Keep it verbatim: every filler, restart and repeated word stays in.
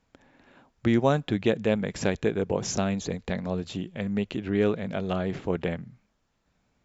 We want to get them excited about science and technology and make it real and alive for them